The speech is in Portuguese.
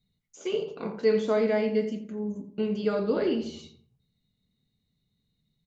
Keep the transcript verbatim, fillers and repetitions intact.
Sim, ou podemos só ir à ilha tipo um dia ou dois.